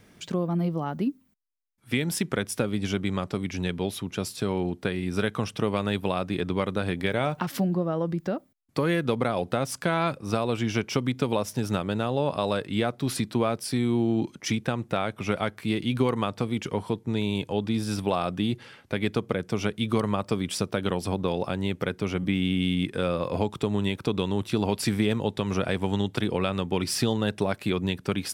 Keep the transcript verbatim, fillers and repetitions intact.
rekonštruovanej vlády? Viem si predstaviť, že by Matovič nebol súčasťou tej zrekonštruovanej vlády Eduarda Hegera. A fungovalo by to? To je dobrá otázka. Záleží, že čo by to vlastne znamenalo, ale ja tú situáciu čítam tak, že ak je Igor Matovič ochotný odísť z vlády, tak je to preto, že Igor Matovič sa tak rozhodol a nie preto, že by ho k tomu niekto donútil. Hoci viem o tom, že aj vo vnútri Oľano boli silné tlaky od niektorých